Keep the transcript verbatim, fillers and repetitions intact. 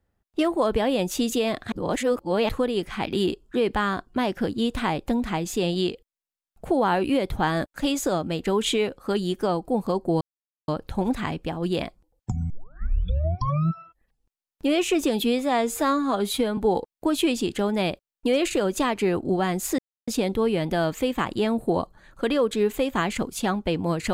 烟火表演期间，罗斯国、托利凯利、瑞巴、麦克伊泰登台献艺，酷儿乐团、黑色美洲狮和一个共和国同台表演。纽约市警局在三号宣布，过去几周内，纽约市有价值五万四千多元的非法烟火和六支非法手枪被没收。